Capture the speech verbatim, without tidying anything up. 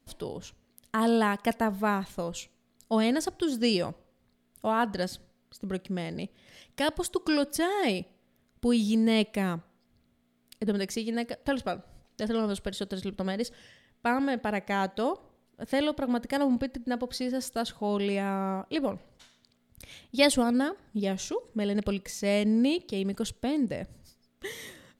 αυτούς. Αλλά κατά βάθος, ο ένας από τους δύο, ο άντρας στην προκειμένη, κάπως του κλωτσάει που η γυναίκα... Εν τω μεταξύ η γυναίκα... Τέλος πάντων, δεν θέλω να δώσω περισσότερες λεπτομέρειες. Πάμε παρακάτω. Θέλω πραγματικά να μου πείτε την άποψή σας στα σχόλια. Λοιπόν, γεια σου Άννα, γεια σου. Με λένε πολύ ξένη και είμαι είκοσι πέντε.